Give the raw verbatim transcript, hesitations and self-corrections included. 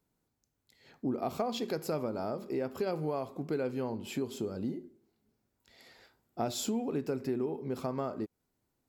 Ou l'achar shekatsav alav, et après avoir coupé la viande sur ce hali, asur les taltelo mechama les